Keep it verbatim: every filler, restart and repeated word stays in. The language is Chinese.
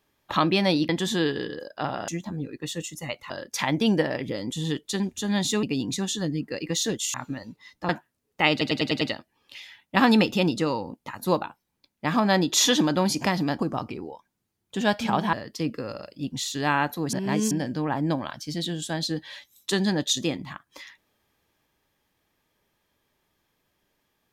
旁边的一个就是呃，就是他们有一个社区在呃禅定的人，就是真真正修一个隐修式的那个一个社区，他们到待着待着待着，然后你每天你就打坐吧，然后呢你吃什么东西干什么汇报给我，就是要调他的这个饮食啊，作息来等等都来弄了，其实就是算是真正的指点他。